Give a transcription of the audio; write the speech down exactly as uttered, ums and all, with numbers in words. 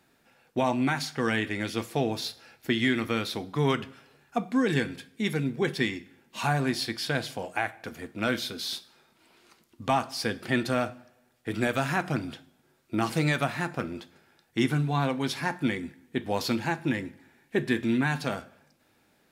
while masquerading as a force for universal good, a brilliant, even witty, highly successful act of hypnosis. But, said Pinter, it never happened. Nothing ever happened. Even while it was happening, it wasn't happening. It didn't matter.